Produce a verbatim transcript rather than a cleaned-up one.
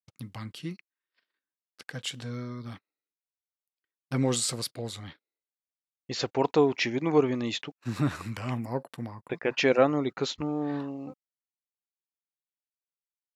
банки, така че да, да, да може да се възползваме. И съпорта очевидно върви на изток. Да, малко по малко. Така че рано или късно